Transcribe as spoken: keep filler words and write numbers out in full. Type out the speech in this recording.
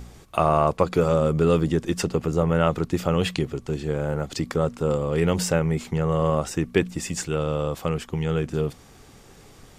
A pak bylo vidět i, co to znamená pro ty fanoušky, protože například jenom jsem jich mělo asi pět tisíc fanoušků měli